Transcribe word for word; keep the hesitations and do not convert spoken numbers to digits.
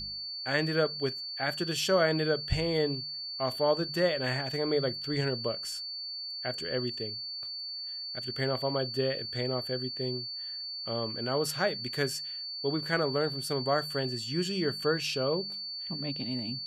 I ended up with, after the show, I ended up paying off all the debt, and I, I think I made like three hundred bucks after everything. After paying off all my debt and paying off everything. Um, and I was hyped because what we've kind of learned from some of our friends is usually your first show. Don't make anything.